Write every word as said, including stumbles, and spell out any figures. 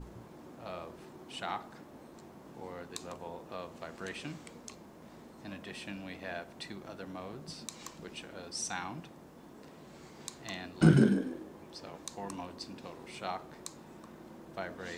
of shock or the level of vibration. In addition, we have two other modes, which is sound and light. So four modes in total: shock, vibrate,